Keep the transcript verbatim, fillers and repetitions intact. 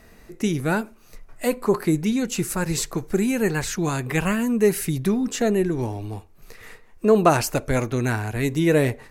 Ecco che Dio ci fa riscoprire la sua grande fiducia nell'uomo. Non basta perdonare e dire